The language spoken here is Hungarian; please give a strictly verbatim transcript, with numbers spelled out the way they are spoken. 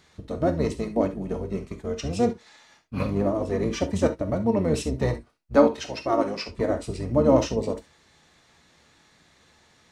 tudtad megnézni, vagy úgy, ahogy én kikölcsönzöm. Nyilván azért én sem fizettem, megmondom őszintén, de ott is most már nagyon sok Királyszuzin magyar sorozat